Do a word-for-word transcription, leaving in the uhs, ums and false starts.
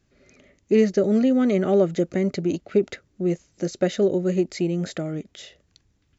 it is the only one in all of Japan to be equipped with the special overhead seating storage